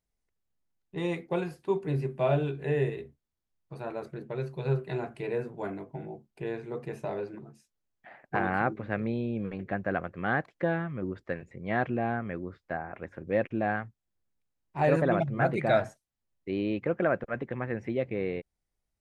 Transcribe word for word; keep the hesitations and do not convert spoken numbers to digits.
Eh, ¿cuál es tu principal, eh, o sea, las principales cosas en las que eres bueno? Como, ¿qué es lo que sabes más? Por Ah, pues a encima. mí me encanta la matemática, me gusta enseñarla, me gusta resolverla. Ah, Creo eres que la de matemática, matemáticas. sí, creo que la matemática es más sencilla